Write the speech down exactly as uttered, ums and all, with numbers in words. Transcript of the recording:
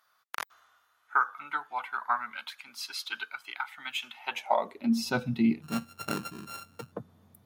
Her underwater armament consisted of the aforementioned Hedgehog and seventy adaptive characters.